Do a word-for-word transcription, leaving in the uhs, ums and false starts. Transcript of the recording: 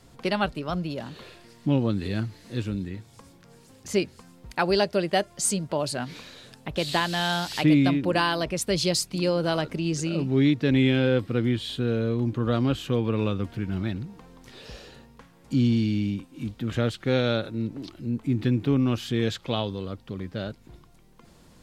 Pere Martí, bon dia. Molt bon dia, és un dia. Sí, avui l'actualitat s'imposa. Aquest dana, sí, aquest temporal, aquesta gestió de la crisi... Avui tenia previst uh, un programa sobre l'adoctrinament i, i tu saps que intento no ser esclau de l'actualitat,